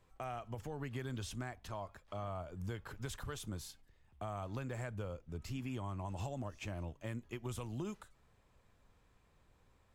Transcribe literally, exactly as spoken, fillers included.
Uh, before we get into smack talk, uh, the, this Christmas, uh, Linda had the, the T V on on the Hallmark Channel, and it was a Luke